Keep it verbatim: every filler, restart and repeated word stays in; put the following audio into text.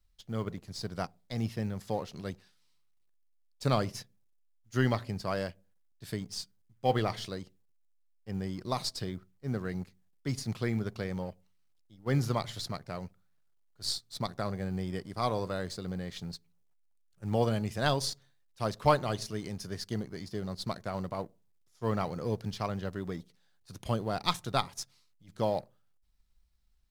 Nobody considered that anything, unfortunately. Tonight, Drew McIntyre defeats Bobby Lashley in the last two in the ring, beats him clean with a Claymore. He wins the match for SmackDown, because SmackDown are going to need it. You've had all the various eliminations. And more than anything else, ties quite nicely into this gimmick that he's doing on SmackDown about throwing out an open challenge every week, to the point where after that, you've got